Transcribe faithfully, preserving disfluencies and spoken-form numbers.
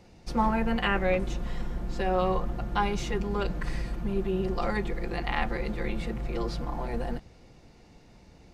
Smaller than average, so I should look maybe larger than average, or you should feel smaller than